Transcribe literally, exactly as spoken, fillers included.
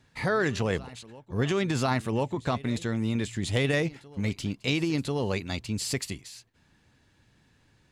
Heritage labels, originally designed for local companies during the industry's heyday from eighteen eighty until the late nineteen sixties.